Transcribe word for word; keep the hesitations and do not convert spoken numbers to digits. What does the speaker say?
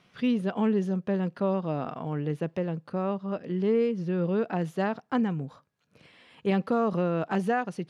Prise, on les appelle encore, heu, on les appelle encore les heureux hasards en amour et encore, heu, hasard, c'est